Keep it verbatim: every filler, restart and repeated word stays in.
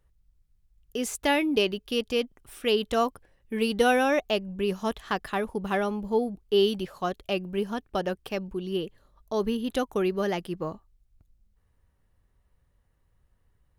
Eastern dedicated ফ্ৰেইটক ৰিডৰৰ এক বৃহৎ শাখাৰ শুভাৰম্ভও এই দিশত এক বৃহৎ পদক্ষেপ বুলিয়েই অভিহিত কৰিব লাগিব।